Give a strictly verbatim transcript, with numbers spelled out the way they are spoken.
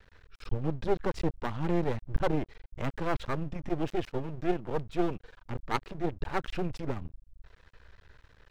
সমুদ্রের কাছে পাহাড়ের একধারে একা শান্তিতে বসে সমুদ্রের গর্জন আর পাখিদের ডাক শুনছিলাম।